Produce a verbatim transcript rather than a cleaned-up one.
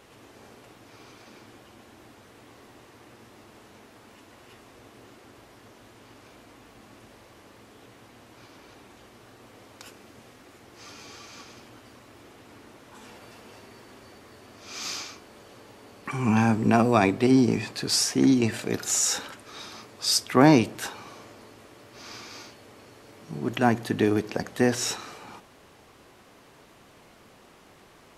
I have no idea to see if it's straight. I would like to do it like this.